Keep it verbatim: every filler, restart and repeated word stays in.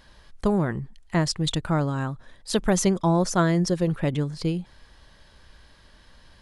"Thorn?" asked Mister Carlyle, suppressing all signs of incredulity.